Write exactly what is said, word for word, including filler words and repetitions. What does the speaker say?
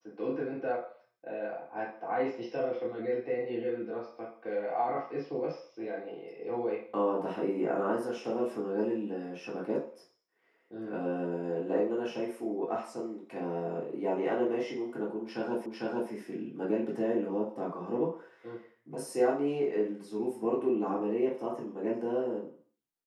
انت قلت ان انت آه، هت عايز تشتغل في مجال تاني غير دراستك، آه، اعرف اسمه بس يعني هو ايه؟ اه ده حقيقي، انا عايز اشتغل في مجال الشبكات. امم. آه لان انا شايفه احسن ك يعني انا ماشي، ممكن اكون شغف شغفي في المجال بتاعي اللي هو بتاع كهرباء. بس يعني الظروف برضو العملية بتاعة المجال ده